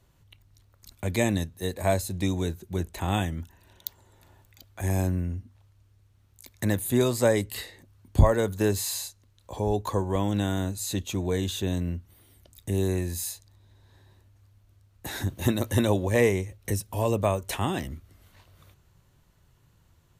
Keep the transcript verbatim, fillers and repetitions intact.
again, it, it has to do with, with time. And and it feels like part of this whole corona situation is, in a, in a way, is all about time.